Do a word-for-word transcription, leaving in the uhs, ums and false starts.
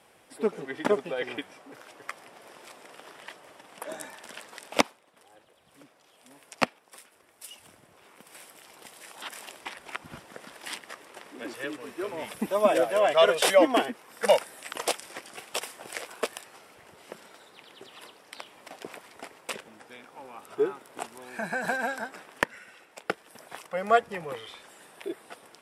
Stop. We don't like it. Давай, давай, короче, снимай. Come on. Поймать не можешь?